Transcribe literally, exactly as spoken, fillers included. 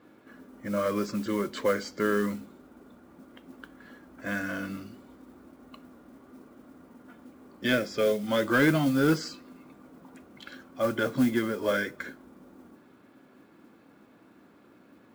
You know, I listened to it twice through, and yeah, so my grade on this, I would definitely give it like